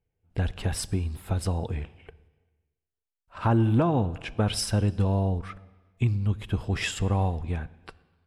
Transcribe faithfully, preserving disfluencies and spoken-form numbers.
در کسب این فضائل. حلاج بر سر دار این نکته خوش سراید،